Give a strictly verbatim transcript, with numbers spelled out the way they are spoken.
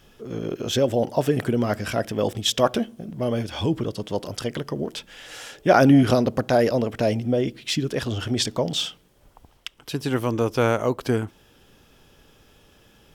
uh, zelf al een afweging kunnen maken, ga ik er wel of niet starten. Waarmee we hopen dat dat wat aantrekkelijker wordt. Ja, en nu gaan de partijen, andere partijen niet mee. Ik, ik zie dat echt als een gemiste kans. Wat vindt u ervan dat uh, ook de